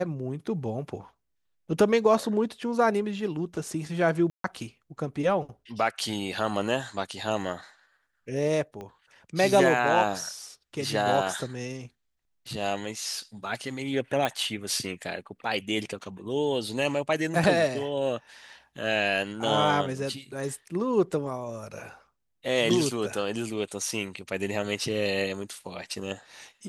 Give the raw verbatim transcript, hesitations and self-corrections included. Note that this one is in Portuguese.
É muito bom, pô. Eu também gosto muito de uns animes de luta, assim. Você já viu o Baki, o campeão? Baki Hama, né? Baki Hama. É, pô. Já, Megalobox, que é de já, boxe também. já, mas o Baki é meio apelativo, assim, cara. Com o pai dele, que é o cabuloso, né? Mas o pai dele nunca É. lutou. É, Ah, não. mas é. de- Mas luta uma hora. É, eles lutam, Luta. eles lutam, sim, que o pai dele realmente é, é muito forte, né?